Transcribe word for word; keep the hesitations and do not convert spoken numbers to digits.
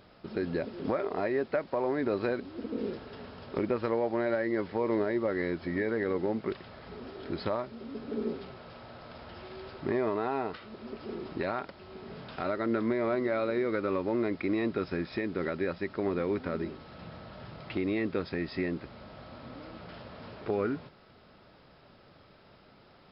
Ya. Bueno, ahí está el palomito, hacer. Ahorita se lo voy a poner ahí en el foro ahí para que si quiere que lo compre. ¿Tú sabes? Mío, nada. Ya. Ahora cuando el mío venga, yo le digo que te lo pongan quinientos, seiscientos, que a ti así es como te gusta a ti. quinientos, seiscientos. Por...